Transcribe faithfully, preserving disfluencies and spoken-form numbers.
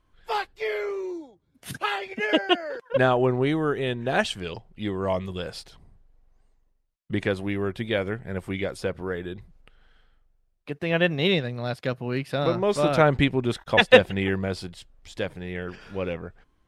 Fuck you, Tiger! Now, when we were in Nashville, you were on the list because we were together, and if we got separated. Good thing I didn't eat anything the last couple of weeks, huh? But most Fuck. of the time, people just call Stephanie or message Stephanie or whatever.